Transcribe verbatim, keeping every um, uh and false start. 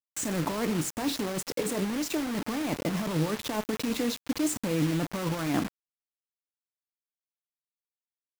Senator Gordon Specialist is administering the grant and held a workshop for teachers participating in the program.